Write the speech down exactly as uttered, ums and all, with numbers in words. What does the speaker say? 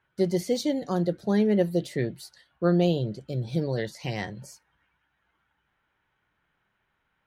The decision on deployment of the troops remained in Himmler's hands.